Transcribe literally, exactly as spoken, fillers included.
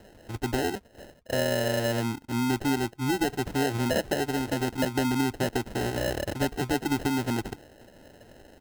te delen. Uh, natuurlijk niet dat we het voor in de aflevering gaan zetten, maar ik ben benieuwd wat, het, uh, wat, wat jullie vinden van het